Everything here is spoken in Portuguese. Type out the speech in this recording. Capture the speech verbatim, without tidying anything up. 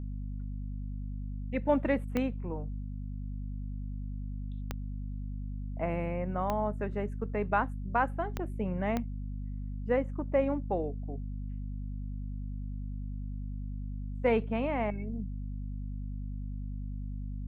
Tipo um triciclo. É, nossa, eu já escutei bas- bastante assim, né? Já escutei um pouco. Sei quem é.